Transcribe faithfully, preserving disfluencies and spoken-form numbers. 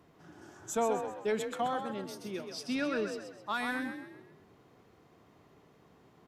So there's carbon in steel. Steel is iron,